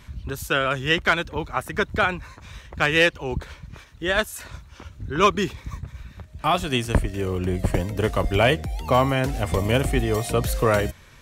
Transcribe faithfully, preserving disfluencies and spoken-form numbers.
Dus uh, jij kan het ook. Als ik het kan, kan jij het ook. Yes, lobby. Als je deze video leuk vindt, druk op like, comment en voor meer video's subscribe.